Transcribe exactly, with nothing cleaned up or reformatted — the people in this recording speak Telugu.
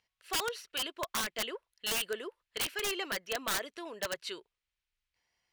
ఫౌల్స్ పిలుపు ఆటలు, లీగులు, రిఫరీల మధ్య మారుతూ ఉండవచ్చు.